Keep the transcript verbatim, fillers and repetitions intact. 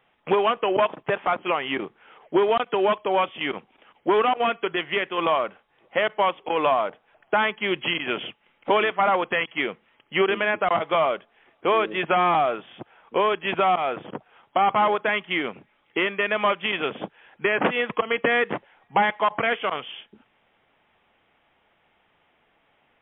We want to walk steadfastly on you. We want to walk towards you. We don't want to deviate, O Lord. Help us, O Lord. Thank you, Jesus. Holy Father, we thank you. You remain our God. Oh, Jesus. Oh, Jesus. Papa, we thank you. In the name of Jesus. The sins committed by corporations